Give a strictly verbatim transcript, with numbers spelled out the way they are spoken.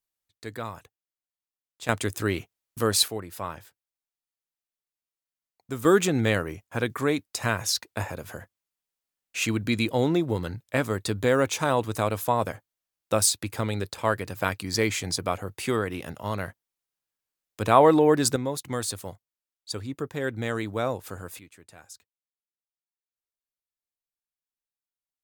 to God. Chapter three, verse forty-five. The Virgin Mary had a great task ahead of her. She would be the only woman ever to bear a child without a father, thus becoming the target of accusations about her purity and honor. But our Lord is the most merciful, so he prepared Mary well for her future task.